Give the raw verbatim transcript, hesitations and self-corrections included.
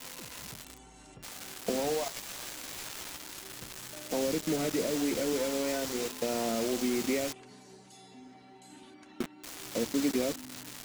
وهو هو رتمه هادي قوي قوي قوي يعني، وبيعيش في فيديوهات